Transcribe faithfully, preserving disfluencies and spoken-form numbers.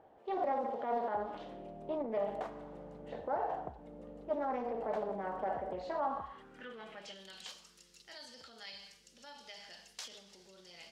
I od razu pokażę Wam inny przykład. Jedną rękę kładziemy na klatkę piersiową, drugą kładziemy na brzuch. Teraz wykonaj dwa wdechy w kierunku górnej ręki.